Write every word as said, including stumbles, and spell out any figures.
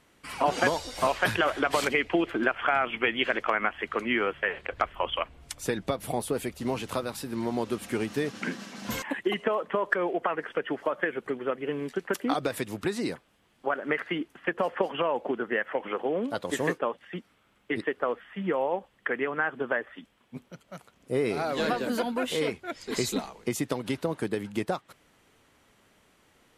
En fait, bon. en fait la, la bonne réponse, la phrase, je vais dire, elle est quand même assez connue, c'est le pape François. C'est le pape François, effectivement, j'ai traversé des moments d'obscurité. Et tant, tant qu'on parle d'expression française, je peux vous en dire une toute petite? Ah bah faites-vous plaisir. Voilà, merci. C'est en forgeant qu'on devient forgeron. Attention. Et c'est en, si, et et... c'est en sciant que Léonard de Vinci. Et... Ah, ouais, on va vous embaucher. Et, c'est et, c'est, et c'est en guettant que David Guetta.